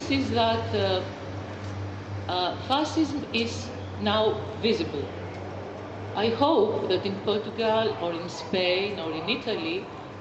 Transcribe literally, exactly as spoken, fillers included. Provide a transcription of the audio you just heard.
is that uh, uh, fascism is now visible. I hope that in Portugal or in Spain or in Italy,